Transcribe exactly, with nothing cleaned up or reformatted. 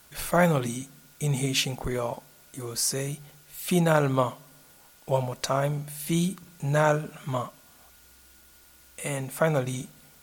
Finally, in Haitian Creole, you will say finalement. One more time, finalement. And finally,